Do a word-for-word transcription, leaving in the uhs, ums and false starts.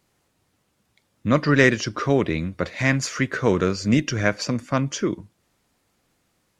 Not related to coding, but hands-free coders need to have some fun too.